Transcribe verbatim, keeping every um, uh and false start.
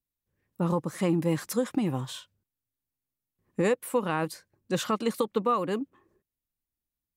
waarop er geen weg terug meer was. Hup, vooruit, de schat ligt op de bodem.